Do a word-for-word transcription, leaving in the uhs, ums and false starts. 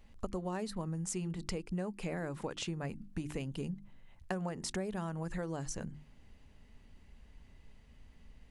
But the wise woman seemed to take no care of what she might be thinking, and went straight on with her lesson.